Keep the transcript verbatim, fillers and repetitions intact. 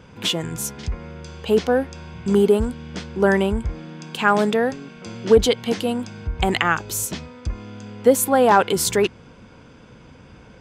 actions: paper, meeting, learning, calendar, widget picking, and apps. This layout is straight